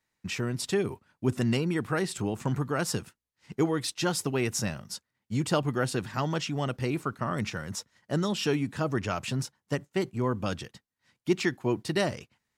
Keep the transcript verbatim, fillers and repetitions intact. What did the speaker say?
Insurance too, with the Name Your Price tool from Progressive. It works just the way it sounds. You tell Progressive how much you want to pay for car insurance, and they'll show you coverage options that fit your budget. Get your quote today